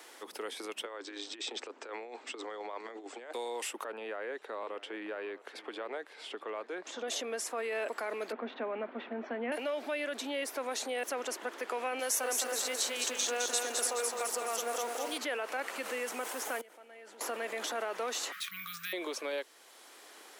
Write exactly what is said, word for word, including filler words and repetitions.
która się zaczęła gdzieś dziesięć lat temu przez moją mamę głównie, to szukanie jajek, a raczej jajek niespodzianek z czekolady. Przynosimy swoje pokarmy do kościoła na poświęcenie. No w mojej rodzinie jest to właśnie cały czas praktykowane. Staram się też dzieci uczyć, że święta są bardzo ważne w roku. Niedziela, tak? Kiedy jest zmartwychwstanie Pana Jezusa, największa radość. Mingus Dingus, no jak